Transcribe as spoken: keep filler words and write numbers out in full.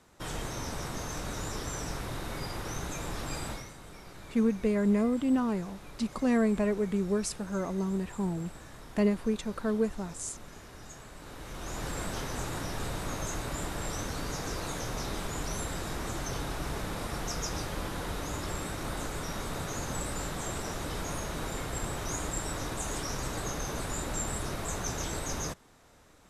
She would bear no denial, declaring that it would be worse for her alone at home than if we took her with us.